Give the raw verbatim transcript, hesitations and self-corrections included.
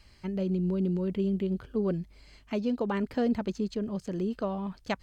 ដីនីមួយៗរៀងៗខ្លួនហើយយើងក៏បានឃើញថាប្រជាជនអូស្ត្រាលីក៏ចាប់